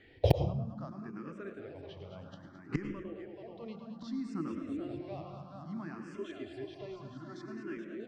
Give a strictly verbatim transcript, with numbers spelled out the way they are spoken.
粉もんかって流されてるかもしれない。現場の本当に小さな部分が今や組織全体を揺るがしかねない